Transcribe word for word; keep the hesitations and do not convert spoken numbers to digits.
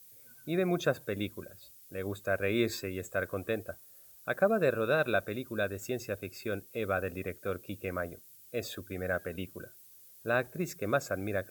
Y ve muchas películas. Le gusta reírse y estar contenta. Acaba de rodar la película de ciencia ficción Eva del director Quique Mayo. Es su primera película. La actriz que más admira